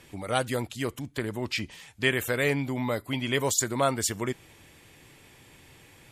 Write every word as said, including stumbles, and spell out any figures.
Radio Anch'io, tutte le voci del referendum, quindi le vostre domande se volete.